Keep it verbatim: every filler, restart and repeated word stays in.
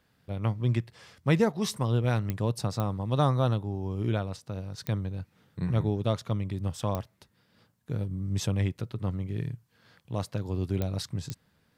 noh, mingid, ma ei tea, kust ma pean mingi otsa saama, ma tahan ka nagu üle lasta ja skämmida, mm-hmm. nagu tahaks ka mingi noh, saart, mis on ehitatud noh, mingi lastekodud üle laskmisest.